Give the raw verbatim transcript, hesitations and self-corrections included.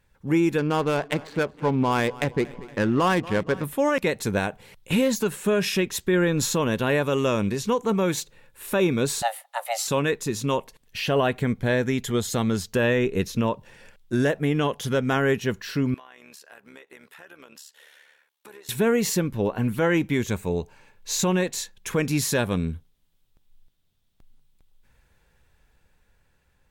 read another excerpt from my epic Elijah, but before I get to that, here's the first Shakespearean sonnet I ever learned. It's not the most famous of his sonnets. It's not, "Shall I compare thee to a summer's day?" It's not, "Let me not to the marriage of true minds admit impediments." But it's very simple and very beautiful. Sonnet twenty-seven.